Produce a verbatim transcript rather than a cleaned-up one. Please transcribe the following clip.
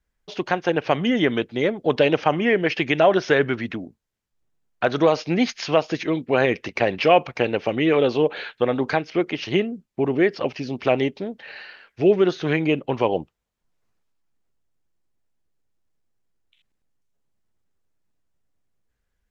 Du kannst deine Familie mitnehmen und deine Familie möchte genau dasselbe wie du. Also du hast nichts, was dich irgendwo hält, keinen Job, keine Familie oder so, sondern du kannst wirklich hin, wo du willst auf diesem Planeten. Wo würdest du hingehen und warum?